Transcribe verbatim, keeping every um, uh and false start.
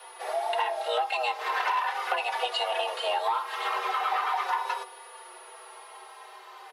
looking at putting a pigeon into your loft.